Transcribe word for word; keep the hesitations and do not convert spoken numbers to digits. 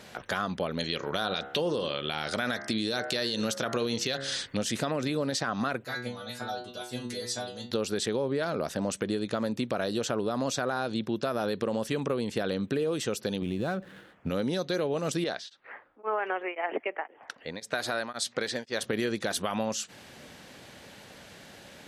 al campo, al medio rural, a toda la gran actividad que hay en nuestra provincia, nos fijamos, digo, en esa marca que maneja la Diputación, que es Alimentos de Segovia. Lo hacemos periódicamente y para ello saludamos a la diputada de Promoción Provincial, Empleo y Sostenibilidad, Noemí Otero. Buenos días. Muy buenos días, ¿qué tal? En estas, además, presencias periódicas vamos